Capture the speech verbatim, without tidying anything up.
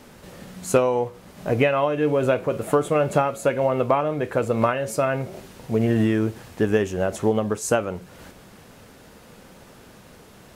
So again, all I did was I put the first one on top, second one on the bottom, because the minus sign, we need to do division. That's rule number seven.